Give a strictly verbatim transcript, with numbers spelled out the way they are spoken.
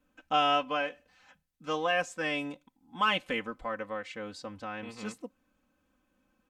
Uh, but the last thing, my favorite part of our show sometimes, mm-hmm. just the